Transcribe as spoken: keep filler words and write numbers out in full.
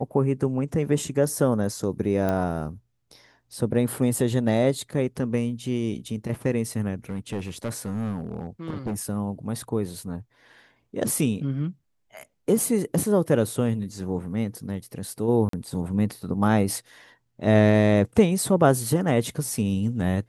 ocorrido muita investigação, né, sobre a, sobre a influência genética e também de, de interferências, né, durante a gestação ou Hum, propensão a algumas coisas, né? E assim, uhum, esses, essas alterações no desenvolvimento, né, de transtorno, desenvolvimento e tudo mais, é, tem sua base genética, sim, né?